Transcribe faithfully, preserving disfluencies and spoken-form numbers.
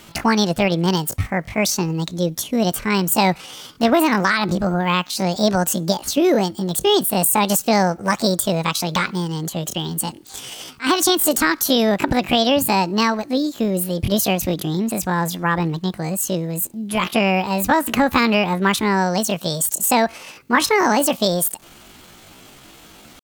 twenty to thirty minutes per person, and they could do two at a time. So there wasn't a lot of people who were actually able to get through and, and experience this. So I just feel lucky to have actually gotten in and to experience it. I had a chance to talk to a couple of creators, uh, Nell Whitley, who is the producer of Sweet Dreams, as well as Robin McNicholas, who is director as well as the co-founder of Marshmallow Laser Feast. So Marshmallow Laser Feast